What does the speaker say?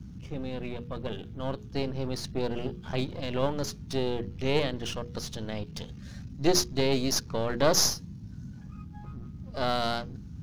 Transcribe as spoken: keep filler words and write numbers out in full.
ദൈർഘ്യമേറിയ പകൽ, northern ഹെമിസ്ഫിയറിൽ high longest day and shortest night. This day is called as